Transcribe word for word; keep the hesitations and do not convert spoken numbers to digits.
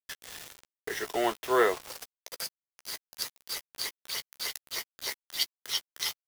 as you're going through.